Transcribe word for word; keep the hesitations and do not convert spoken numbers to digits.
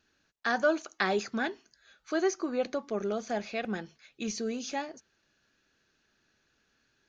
Adolf Eichmann fue descubierto por Lothar Hermann y su hija Sophie Eichmann.